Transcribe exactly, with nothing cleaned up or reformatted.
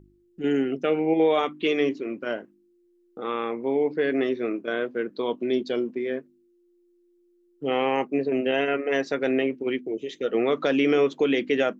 हम्म तब वो आपकी नहीं सुनता है। हाँ वो फिर नहीं सुनता है, फिर तो अपनी चलती है। हाँ आपने समझाया, मैं ऐसा करने की पूरी कोशिश करूंगा, कल ही मैं उसको लेके जाता